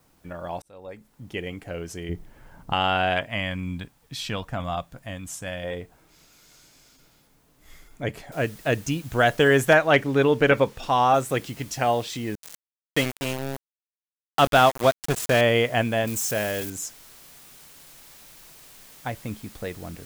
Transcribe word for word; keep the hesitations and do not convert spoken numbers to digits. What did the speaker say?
are also like getting cozy. Uh, and she'll come up and say, like a, a deep breath. There is that like little bit of a pause. Like you could tell she is thinking about what to say, and then says, I think you played wonderfully.